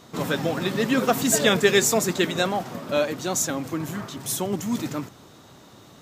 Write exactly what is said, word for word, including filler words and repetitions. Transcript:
En fait, bon, les, les biographies, ce qui est intéressant, c'est qu'évidemment, euh, eh bien, c'est un point de vue qui, sans doute, est un